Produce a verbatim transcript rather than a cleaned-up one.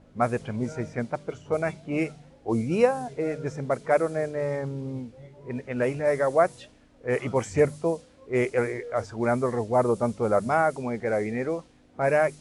más de tres mil seiscientas personas que hoy día eh, desembarcaron en, en, en la isla de Cahuach eh, y por cierto, eh, eh, asegurando el resguardo tanto de la Armada como de Carabineros para